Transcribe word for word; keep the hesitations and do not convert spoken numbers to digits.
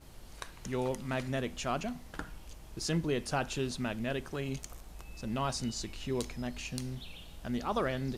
your magnetic charger. It simply attaches magnetically. It's a nice and secure connection. And the other end